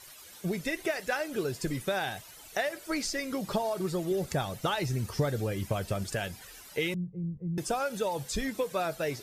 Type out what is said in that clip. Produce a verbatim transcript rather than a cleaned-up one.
We did get danglers, to be fair. Every single card was a walkout. That is an incredible eighty-five times ten. In, in, in the terms of two foot birthdays,